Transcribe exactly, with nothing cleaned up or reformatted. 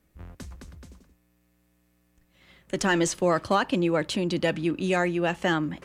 The time is four o'clock and you are tuned to W E R U F M,